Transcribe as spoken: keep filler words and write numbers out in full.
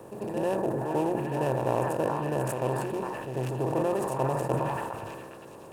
jiného úkolu, jiné práce, jiné starosti, než dokonalit sama sebe.